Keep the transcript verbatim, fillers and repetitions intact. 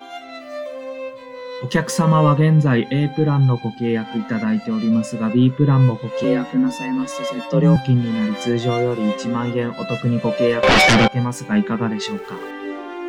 お客様は現在 A プランのご契約いただいておりますが B プランもご契約なさいますとセット料金になり通常よりいちまんえんお得にご契約いただけますがいかがでしょうか。